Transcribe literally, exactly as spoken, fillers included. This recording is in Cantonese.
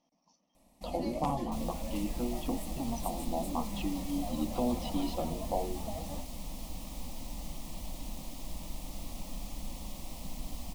桃花還立寄香燭，應受網民注意而多次上報。